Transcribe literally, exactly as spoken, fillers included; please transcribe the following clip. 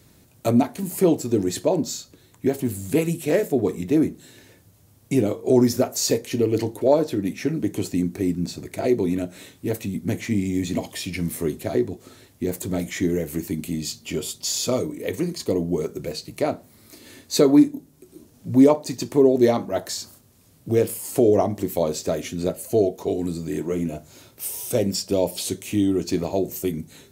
And that can filter the response. You have to be very careful what you're doing. You know, or is that section a little quieter? And it shouldn't, because the impedance of the cable, you know, you have to make sure you're using oxygen-free cable. You have to make sure everything is just so, everything's got to work the best it can. So we we opted to put all the amp racks. We had four amplifier stations at four corners of the arena, fenced off, security, the whole thing,